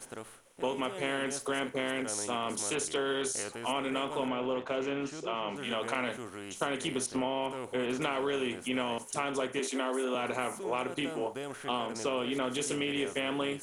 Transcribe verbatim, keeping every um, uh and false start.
both my parents, grandparents, um, sisters, aunt and uncle, my little cousins, um, you know, kind of trying to keep it small. It's not really, you know, times like this, you're not really allowed to have a lot of people. Um, so, you know, just immediate family.